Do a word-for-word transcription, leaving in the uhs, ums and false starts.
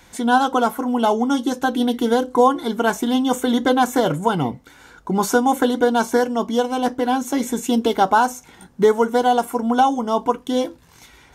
Relacionada con la Fórmula uno y esta tiene que ver con el brasileño Felipe Nasser. Bueno, como sabemos, Felipe Nasser no pierde la esperanza y se siente capaz de volver a la Fórmula uno porque